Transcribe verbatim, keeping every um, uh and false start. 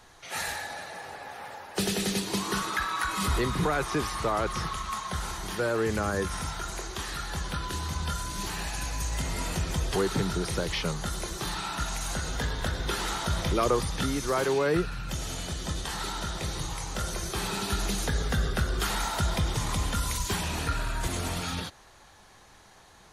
Impressive start. Very nice. Whip intersection. A lot of speed right away.